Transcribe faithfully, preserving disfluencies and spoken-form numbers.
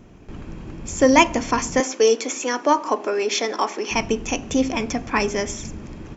Select The fastest Way to Singapore Corporation of Rehabilitative Enterprises